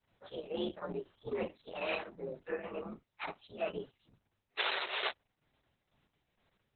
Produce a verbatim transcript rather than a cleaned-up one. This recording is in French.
qui dans des cimetières de Berlin à Philadelphie.